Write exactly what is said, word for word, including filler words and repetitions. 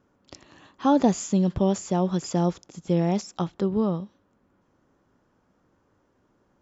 How does Singapore sell herself to the rest of the world?